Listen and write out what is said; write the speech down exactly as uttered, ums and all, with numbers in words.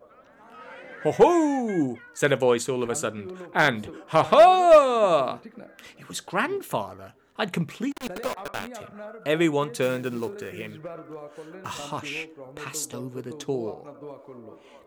"Ho-ho!" said a voice all of a sudden, and "Ha-ha!" It was Grandfather. I'd completely forgotten about him. Everyone turned and looked at him. A hush passed over the tour.